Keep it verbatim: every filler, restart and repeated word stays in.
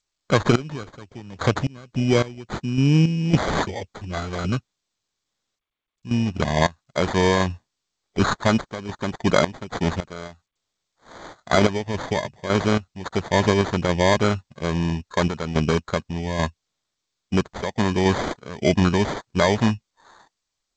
Kaffreyinki ascoltiamo Katina die jetzt nicht so optimal war, ne? Ja, also ich kann es glaube ich ganz gut einschätzen. Ich hatte eine Woche vor Abreise, musste Fahrservice in der Wade, ähm, konnte dann den Weltcup nur mit Glocken los, äh, oben loslaufen.